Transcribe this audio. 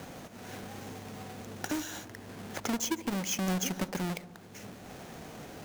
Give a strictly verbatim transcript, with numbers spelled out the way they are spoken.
включи фильм щенячий патруль.